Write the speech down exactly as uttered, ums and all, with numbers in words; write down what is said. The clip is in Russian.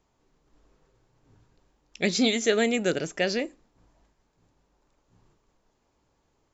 очень веселый анекдот расскажи